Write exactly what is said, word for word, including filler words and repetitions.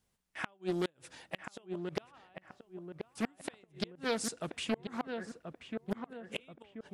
how we live. And so we live God, through faith, gives us a pure heart, a pure heart, able